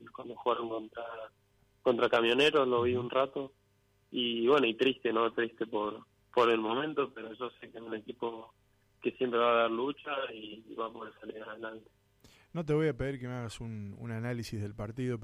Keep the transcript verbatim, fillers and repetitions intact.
cuando jugaron contra contra Camioneros, lo vi un rato, y bueno, y triste, ¿no? Triste por por el momento, pero yo sé que es un equipo que siempre va a dar lucha y va a poder salir adelante. No te voy a pedir que me hagas un, un análisis del partido,